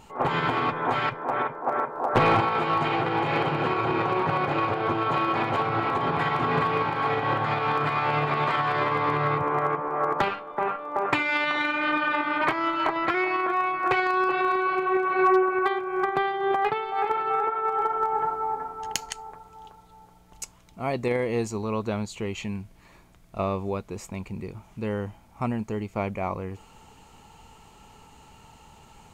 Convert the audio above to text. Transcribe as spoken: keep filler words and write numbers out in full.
Alright, there is a little demonstration of what this thing can do. They're one hundred thirty-five dollars.